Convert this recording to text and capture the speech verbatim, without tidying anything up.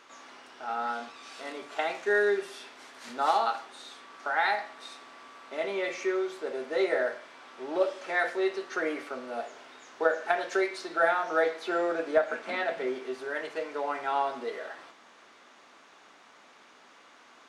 Uh, any cankers, knots, cracks, any issues that are there, look carefully at the tree from the where it penetrates the ground right through to the upper canopy. Is there anything going on there?